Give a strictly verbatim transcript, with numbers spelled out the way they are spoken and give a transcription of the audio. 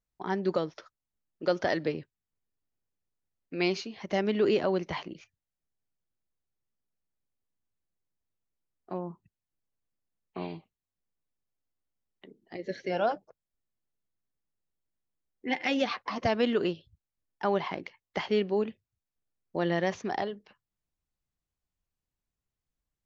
وعنده جلطة، جلطة قلبية. ماشي، هتعمل له ايه اول تحليل؟ اه. اه. عايز اختيارات؟ لا، اي ح... هتعمل له ايه اول حاجة؟ تحليل بول ولا رسم قلب؟